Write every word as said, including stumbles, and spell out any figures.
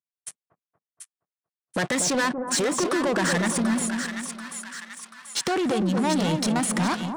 私は中国語が話せます。一人で日本へ行きますか？